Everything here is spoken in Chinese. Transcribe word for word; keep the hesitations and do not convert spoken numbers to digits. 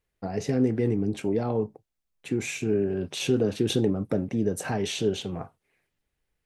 马来西亚那边你们主要就是吃的就是你们本地的菜式是吗？